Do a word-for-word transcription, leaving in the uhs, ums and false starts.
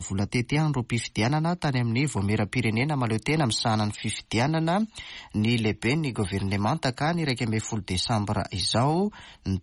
vola tety ihany ro mpifidianana tany amin'ny voameram-pirenena maleo tena misahana ny fifidianana ny lehibe ny governemanta ka ny iraika ambin'ny folo desambra izao.